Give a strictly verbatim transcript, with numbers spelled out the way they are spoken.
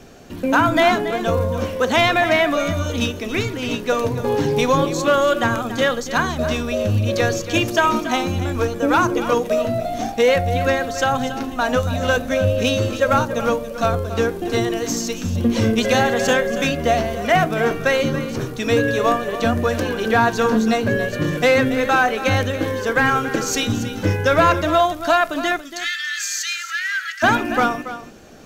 I'll never know, with hammer and wood he can really go. He won't slow down till it's time to eat. He just keeps on hammering with the rock and roll beat. If you ever saw him, I know you'll agree, he's a rock and roll carpenter from Tennessee. He's got a certain beat that never fails to make you want to jump when he drives those nails. Everybody gathers around to see the rock and roll carpenter from Tennessee. Where they come from?